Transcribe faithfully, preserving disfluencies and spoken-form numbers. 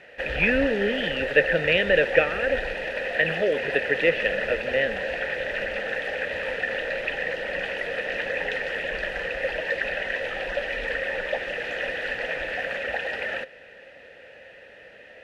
You leave the commandment of God and hold to the tradition of men.